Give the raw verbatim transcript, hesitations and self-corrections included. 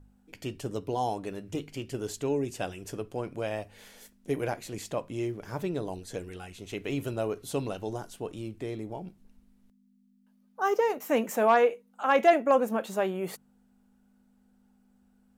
addicted to the blog and addicted to the storytelling to the point where it would actually stop you having a long-term relationship, even though at some level that's what you dearly want? I don't think so. I, I don't blog as much as I used to.